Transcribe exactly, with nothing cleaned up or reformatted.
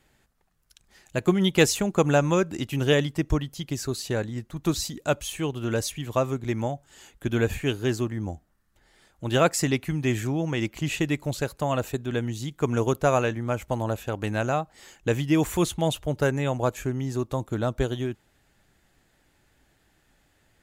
La communication, comme la mode, est une réalité politique et sociale. Il est tout aussi absurde de la suivre aveuglément que de la fuir résolument. On dira que c'est l'écume des jours, mais les clichés déconcertants à la fête de la musique, comme le retard à l'allumage pendant l'affaire Benalla, la vidéo faussement spontanée en bras de chemise autant que l'impérieux